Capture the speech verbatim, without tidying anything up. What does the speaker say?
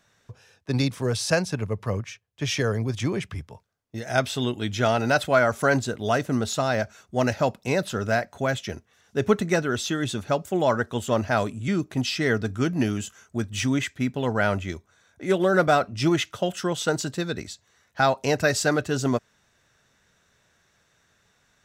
the need for a sensitive approach to sharing with Jewish people. Yeah, absolutely, John. And that's why our friends at Life in Messiah want to help answer that question. They put together a series of helpful articles on how you can share the good news with Jewish people around you. You'll learn about Jewish cultural sensitivities, how anti-Semitism